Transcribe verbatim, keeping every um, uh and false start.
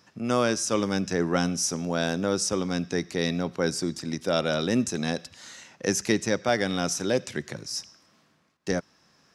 No es solamente ransomware, no es solamente que no puedes utilizar el Internet, es que te apagan las eléctricas.